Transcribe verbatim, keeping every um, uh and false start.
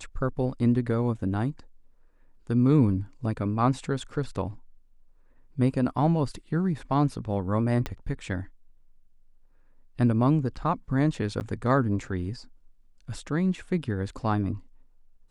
soft purple indigo of the night, the moon like a monstrous crystal, make an almost irresponsible romantic picture. And among the top branches of the garden trees, a strange figure is climbing,